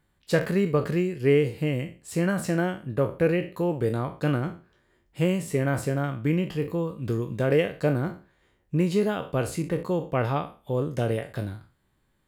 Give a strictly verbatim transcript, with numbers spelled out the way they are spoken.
ᱪᱟᱹᱠᱨᱤ ᱵᱟᱹᱠᱨᱤ ᱨᱮ ᱦᱮᱸ ᱥᱮᱬᱟ ᱥᱮᱬᱟ ᱰᱚᱠᱴᱚᱨᱮᱴ ᱠᱚ ᱵᱮᱱᱟᱣ ᱠᱟᱱᱟ, ᱦᱮᱸ ᱥᱮᱬᱟ ᱥᱮᱬᱟ ᱵᱤᱱᱤᱰ ᱨᱮᱠᱚ ᱫᱩᱲᱩᱵ ᱫᱟᱲᱮᱭᱟᱜ ᱠᱟᱱᱟ, ᱱᱤᱡᱮᱨᱟᱜ ᱯᱟᱹᱨᱥᱤ ᱛᱮᱠᱚ ᱯᱟᱲᱦᱟᱣ ᱚᱞ ᱫᱟᱲᱮᱭᱟᱜ ᱠᱟᱱᱟ᱾